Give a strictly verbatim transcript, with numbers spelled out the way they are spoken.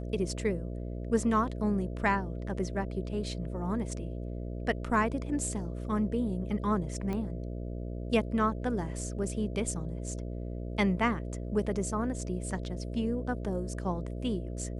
it is true, was not only proud of his reputation for honesty, but prided himself on being an honest man. Yet not the less was he dishonest, and that with a dishonesty such as few of those called thieves